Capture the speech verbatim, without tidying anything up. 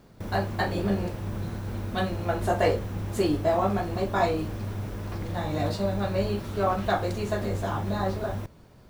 อันอันนี้มันมันมันสเตจสี่แปลว่ามันไม่ไปไหนแล้วใช่ไหมมันไม่ย้อนกลับไปที่สเตจสามได้ใช่ไหม